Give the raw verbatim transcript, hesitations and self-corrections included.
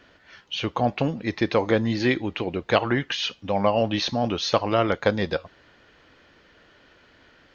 Ce canton était organisé autour de Carlux dans l'arrondissement de Sarlat-la-Canéda.